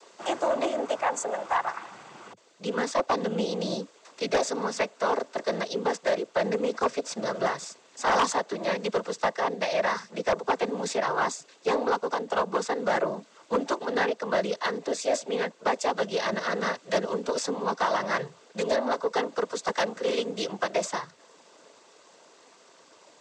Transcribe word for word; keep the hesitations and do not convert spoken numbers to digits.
itu dihentikan sementara. Di masa pandemi ini, tidak semua sektor terkena imbas dari pandemi covid sembilan belas. Salah satunya di perpustakaan daerah di Kabupaten Musirawas yang melakukan terobosan baru untuk menarik kembali antusias minat baca bagi anak-anak dan untuk semua kalangan dengan melakukan perpustakaan keliling di empat desa.